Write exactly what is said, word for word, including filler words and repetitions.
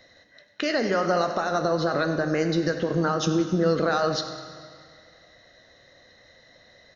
Què era allò de la paga dels arrendaments i de tornar els huit mil rals?